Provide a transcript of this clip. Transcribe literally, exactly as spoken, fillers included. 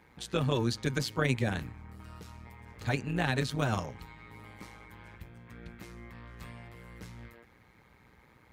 the hose to the spray gun. Tighten that as well.